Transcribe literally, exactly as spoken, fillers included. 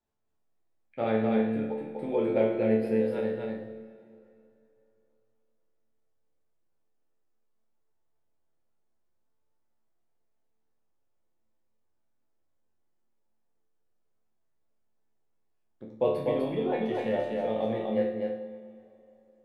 Aynen öyle. Tüm, tüm, tüm oligarklar hepsi hepsi. Batu Güloğlu bence şey yaptı. Şu an ameliyat